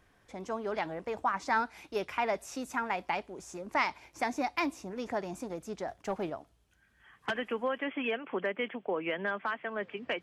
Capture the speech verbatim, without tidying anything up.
城中有两个人被划伤，也开了七枪来逮捕嫌犯。详细案情立刻连线给记者周慧荣。好的，主播，就是盐埔的这处果园呢，发生了警匪